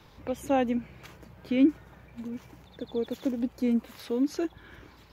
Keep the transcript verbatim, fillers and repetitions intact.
Посадим. Тень. Такое, кто любит тень, тут солнце.